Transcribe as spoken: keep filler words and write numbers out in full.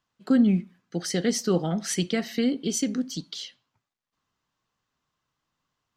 Elle est connue pour ses restaurants, ses cafés et ses boutiques.